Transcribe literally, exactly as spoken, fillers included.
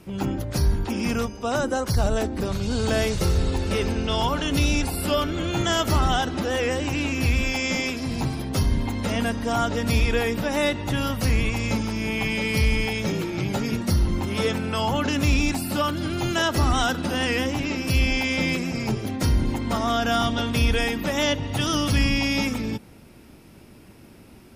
இருப்பதால் கலக்கமில்லை என்னோடு நீர் சொன்ன வார்த்தையை எனக்காக நிறைவேற்றுவீர் என்னோடு நீர் சொன்ன வார்த்தையை மாறாமல் நிறைவேற்றுவீர்